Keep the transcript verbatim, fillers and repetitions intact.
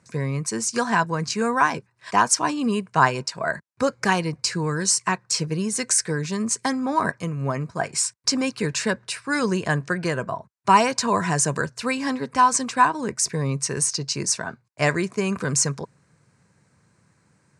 experiences you'll have once you arrive. That's why you need Viator. Book guided tours, activities, excursions, and more in one place to make your trip truly unforgettable. Viator has over three hundred thousand travel experiences to choose from. Everything from simple